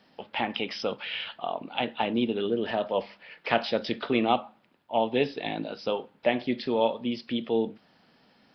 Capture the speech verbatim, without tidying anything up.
of pancakes. So um, I, I needed a little help of Katja to clean up all this, and uh, so thank you to all these people